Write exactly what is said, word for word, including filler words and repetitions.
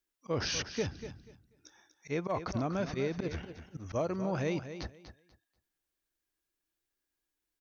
Ørske. Jeg vakna med feber, varm og heit.